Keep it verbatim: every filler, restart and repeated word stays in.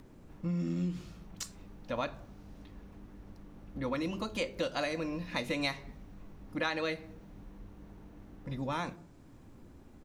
อืมแต่ว่าเดี๋ยววันนี้มึงก็เกะเกิดอะไรมึงหายเซ็งไงกูได้นะเว้ยวันนี้กูว่าง